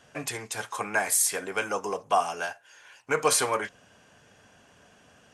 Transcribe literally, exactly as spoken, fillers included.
interconnessi a livello globale. Noi possiamo